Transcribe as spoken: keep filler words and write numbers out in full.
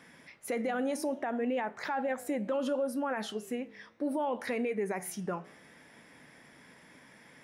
Ces derniers sont amenés à traverser dangereusement la chaussée, pouvant entraîner des accidents.